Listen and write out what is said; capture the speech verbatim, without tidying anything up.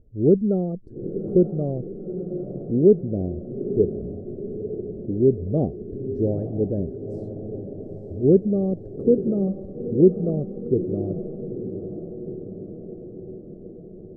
Would not, could not, would not, could not, would not join the dance. Would not, could not, would not, could not,